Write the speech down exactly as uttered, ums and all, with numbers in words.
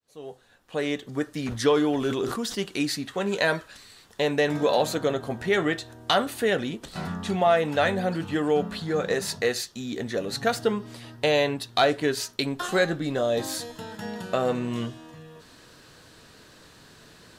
So play it with the Joyo little acoustic A C twenty amp, and then we're also going to compare it unfairly to my nine hundred euro P R S S E Angelus Custom and Eike's incredibly nice um,